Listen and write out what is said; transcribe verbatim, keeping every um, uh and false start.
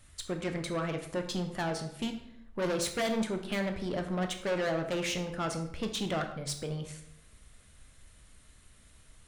were driven to a height of thirteen thousand feet, where they spread into a canopy of much greater elevation, causing pitchy darkness beneath.